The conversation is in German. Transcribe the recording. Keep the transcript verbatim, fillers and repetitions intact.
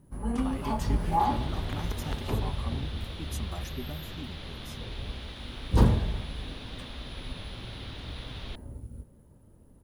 Beide Typen können auch gleichzeitig vorkommen, wie zum Beispiel beim Fliegenpilz.